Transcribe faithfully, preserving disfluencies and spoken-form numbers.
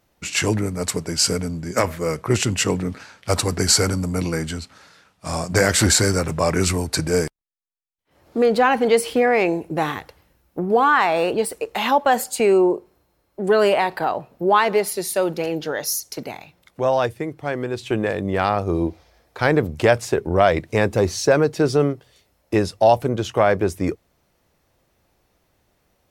children. That's what they said in the, of uh, Christian children. That's what they said in the Middle Ages. Uh, they actually say that about Israel today. I mean, Jonathan, just hearing that, why, just help us to really echo why this is so dangerous today. Well, I think Prime Minister Netanyahu kind of gets it right. Anti-Semitism is often described as the